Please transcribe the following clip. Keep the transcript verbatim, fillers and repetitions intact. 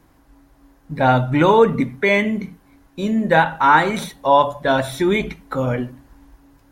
The glow deepened in the eyes of the sweet girl.